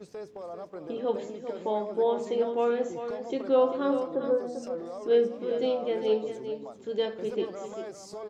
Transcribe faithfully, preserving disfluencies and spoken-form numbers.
He hopes for more Singaporeans to grow comfortable with presenting their names to their critics.